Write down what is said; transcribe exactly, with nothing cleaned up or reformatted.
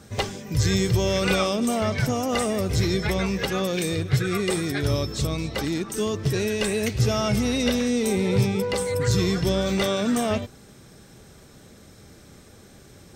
জীবননাথ জীবন্ত এটি অছন্তি তোতে চাহি জীবননাথ।